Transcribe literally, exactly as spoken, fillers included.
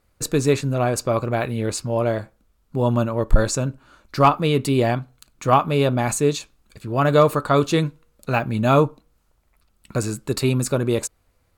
this position that I've spoken about and you're a smaller woman or person, drop me a D M, drop me a message. If you want to go for coaching, let me know, because the team is going to be